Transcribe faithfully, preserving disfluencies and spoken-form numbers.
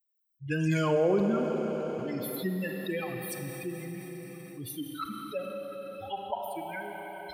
Dans le Rhône, les sénateurs sont élus au scrutin proportionnel